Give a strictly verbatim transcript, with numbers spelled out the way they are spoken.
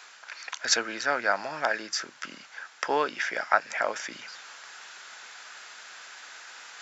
As a result, you are more likely to be poor if you are unhealthy.